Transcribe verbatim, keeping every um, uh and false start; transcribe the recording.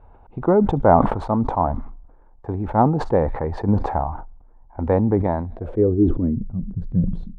He groped about for some time, till he found the staircase in the tower, and then began to feel his way up the steps.